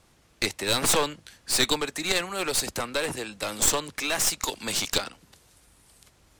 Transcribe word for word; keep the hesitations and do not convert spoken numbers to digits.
Este danzón se convertiría en uno de los estándares del danzón clásico mexicano.